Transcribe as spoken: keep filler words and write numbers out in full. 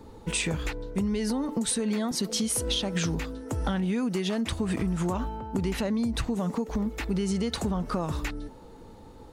Une maison où ce lien se tisse chaque jour. Un lieu où des jeunes trouvent une voie, où des familles trouvent un cocon, où des idées trouvent un corps.